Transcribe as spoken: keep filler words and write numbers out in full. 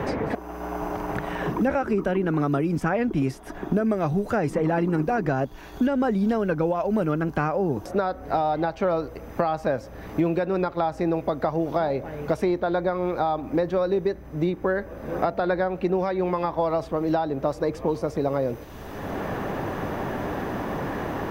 Nakakita rin ng mga marine scientists ng mga hukay sa ilalim ng dagat na malinaw na gawa umano ng tao. It's not a natural process, yung ganun na klase ng pagkahukay. Kasi talagang um, medyo a little bit deeper at talagang kinuha yung mga corals from ilalim tapos na-expose na sila ngayon.